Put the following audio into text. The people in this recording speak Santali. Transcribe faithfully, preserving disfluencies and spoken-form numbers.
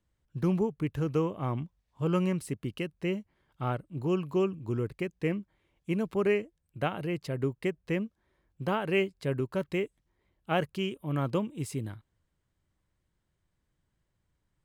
ᱰᱩᱸᱵᱩᱜ ᱯᱤᱴᱷᱟᱹ ᱫᱚ ᱟᱢ ᱦᱚᱞᱚᱝ ᱮᱢ ᱥᱤᱯᱤ ᱠᱮᱫ ᱛᱮ ᱟᱨ ᱜᱳᱞ ᱜᱳᱞ ᱜᱩᱞᱟᱹᱴ ᱠᱮᱫ ᱛᱮᱢ ᱤᱱᱟᱹᱯᱚᱨᱮ ᱫᱟᱜ ᱨᱮ ᱪᱟᱰᱚ ᱠᱮᱫ ᱛᱮᱢ ᱫᱟᱜ ᱨᱮ ᱪᱟᱰᱚ ᱠᱟᱛᱮᱜ ᱟᱨᱠᱤ ᱚᱱᱟᱫᱚᱢ ᱤᱥᱤᱱᱟ ᱾